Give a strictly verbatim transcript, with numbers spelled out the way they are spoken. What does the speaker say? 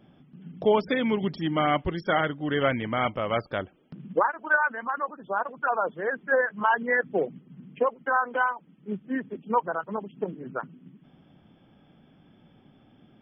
Kose muri kuti mapurisa ari kureva nhema apa Vasikala? Vari kureva nhema nokuti zvari kutaura zvese manyepo. Chokutanga isisi tinogara kuno kuchitongesa.